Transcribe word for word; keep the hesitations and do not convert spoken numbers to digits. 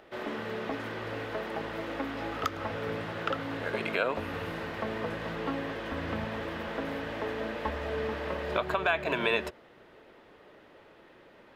Ready to go. So I'll come back in a minute.